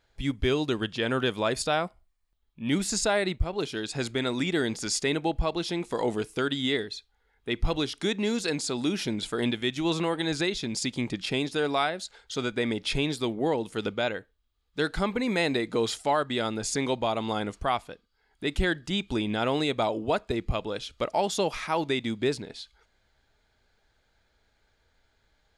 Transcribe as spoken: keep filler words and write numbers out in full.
You build a regenerative lifestyle? New Society Publishers has been a leader in sustainable publishing for over thirty years. They publish good news and solutions for individuals and organizations seeking to change their lives so that they may change the world for the better. Their company mandate goes far beyond the single bottom line of profit. They care deeply not only about what they publish, but also how they do business.